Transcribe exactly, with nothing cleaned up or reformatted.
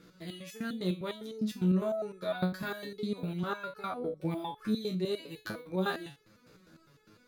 Enjura negwa nyingi munonga kandi omwaka ogwahwire ekagwa